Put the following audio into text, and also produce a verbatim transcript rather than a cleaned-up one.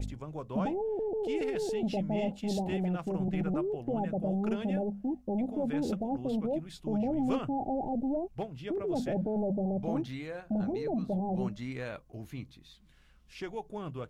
Ivan Godoy, que recentemente esteve na fronteira da Polônia com a Ucrânia e conversa conosco aqui no estúdio. Ivan, bom dia para você. Bom dia, amigos. Bom dia, ouvintes. Chegou quando aqui